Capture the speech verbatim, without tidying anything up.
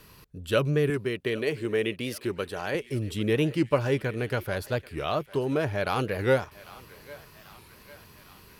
جب میرے بیٹے نے ہیومینٹیز کے بجائے انجینئرنگ کی پڑھائی کرنے کا فیصلہ کیا تو میں حیران رہ گیا۔